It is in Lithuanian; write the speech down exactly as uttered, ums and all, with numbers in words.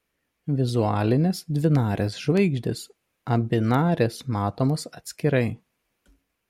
Vizualinės dvinarės žvaigždės abi narės matomos atskirai.